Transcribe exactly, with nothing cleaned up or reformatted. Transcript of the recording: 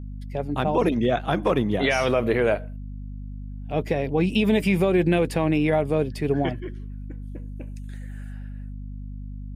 Kevin Pelton? I'm voting yeah. I'm voting yes. Yeah, I would love to hear that. Okay. Well, even if you voted no, Tony, you're outvoted two to one.